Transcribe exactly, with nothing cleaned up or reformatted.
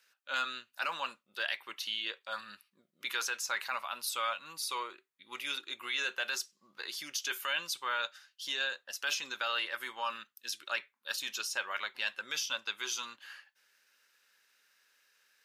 Um, I don't want the equity um, because that's like kind of uncertain. So would you agree that that is a huge difference where here, especially in the Valley, everyone is like, as you just said, right? Like behind the mission and the vision.